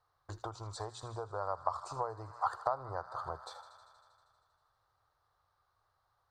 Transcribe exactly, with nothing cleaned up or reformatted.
Бидүүлийн цайжиндаа байгаа багтал баярыг багтаан ядах мэт.